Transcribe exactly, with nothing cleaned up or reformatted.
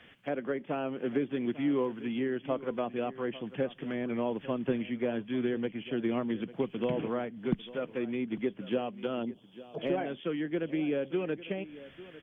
had a great time visiting with you over the years, talking about the Operational Test Command and all the fun things you guys do there, making sure the Army's equipped with all the right good stuff they need to get the job done. That's and right. uh, so you're going to be uh, doing a change